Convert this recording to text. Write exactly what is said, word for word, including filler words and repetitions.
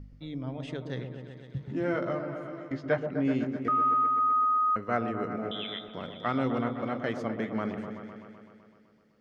Iman, what's your take? Yeah, um, it's definitely I value it more. Like I know when I when I pay some big money for